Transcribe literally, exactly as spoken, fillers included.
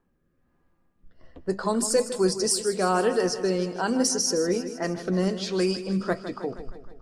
The concept was disregarded as being unnecessary and financially impractical.